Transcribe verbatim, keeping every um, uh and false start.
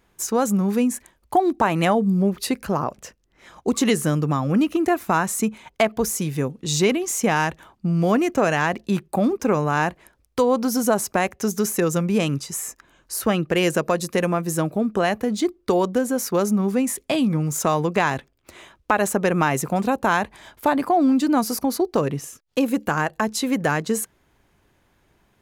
suas nuvens com um painel multi-cloud. Utilizando uma única interface, é possível gerenciar, monitorar e controlar todos os aspectos dos seus ambientes. Sua empresa pode ter uma visão completa de todas as suas nuvens em um só lugar. Para saber mais e contratar, fale com um de nossos consultores. Evitar atividades